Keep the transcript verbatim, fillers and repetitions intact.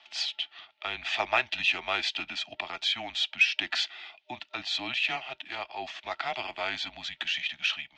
ein vermeintlicher Meister des Operationsbestecks, und als solcher hat er auf makabere Weise Musikgeschichte geschrieben.